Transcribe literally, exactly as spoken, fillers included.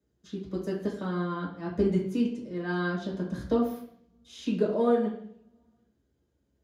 שיתפוצץ לך אפנדצית, אלא שאתה תחטוף שיגעון